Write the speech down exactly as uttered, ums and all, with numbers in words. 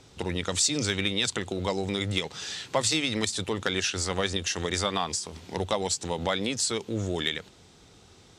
Сотрудников СИН завели несколько уголовных дел. По всей видимости, только лишь из-за возникшего резонанса. Руководство больницы уволили.